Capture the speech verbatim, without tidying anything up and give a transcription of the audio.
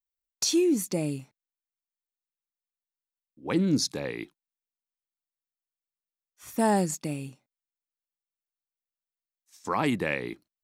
Tuesday. Wednesday. Thursday. Friday.